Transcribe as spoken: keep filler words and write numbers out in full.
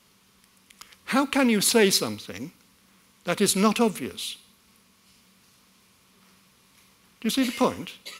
How can you say something that is not obvious? Do you see the point?